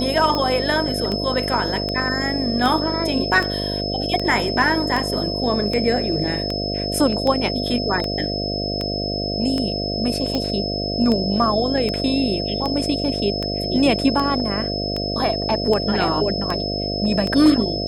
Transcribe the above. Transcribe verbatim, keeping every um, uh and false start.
นี่ก็เอาไว้เริ่มจากสวนครัวไปก่อนละกันเนาะใช่จริงปะประเภทไหนบ้างจ๊ะสวนครัวมันก็เยอะอยู่นะส่วนครัวเนี่ยที่คิดไว้อะนี่ไม่ใช่แค่คิดหนูเมาส์เลยพี่ว่าไม่ใช่แค่คิด จริงเนี่ยที่บ้านนะแอบแอบปวดหน่อยเหรแออบปวดหน่อยมีใบกะอืเพราม